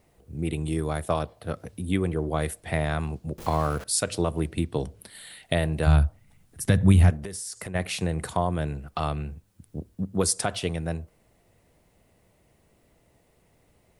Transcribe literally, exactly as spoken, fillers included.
meeting you. I thought uh, you and your wife, Pam, are such lovely people. And uh, it's that we had this connection in common um, was touching. And then